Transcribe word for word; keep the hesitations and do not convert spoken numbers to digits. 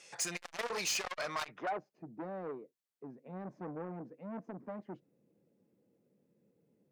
It's in the Holy Show, and my guest today is Anselm Williams. Anselm, thanks for